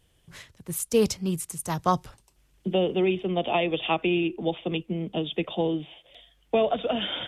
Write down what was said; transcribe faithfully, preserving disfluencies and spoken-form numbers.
that the state needs to step up. The the reason that I was happy with the meeting is because, well,